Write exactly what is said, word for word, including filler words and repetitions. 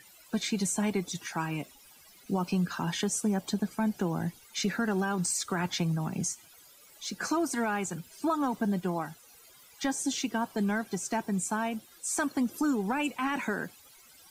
but she decided to try it. Walking cautiously up to the front door, she heard a loud scratching noise. She closed her eyes and flung open the door. Just as she got the nerve to step inside, something flew right at her.